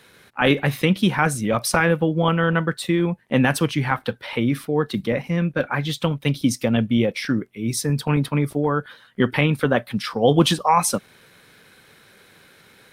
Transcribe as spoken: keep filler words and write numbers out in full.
I, I think he has the upside of a one or a number two, and that's what you have to pay for to get him. But I just don't think he's going to be a true ace in twenty twenty-four. You're paying for that control, which is awesome.